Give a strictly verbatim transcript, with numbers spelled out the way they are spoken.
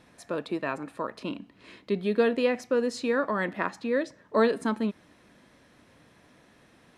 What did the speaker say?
Expo two thousand fourteen. Did you go to the expo this year or in past years, or is it something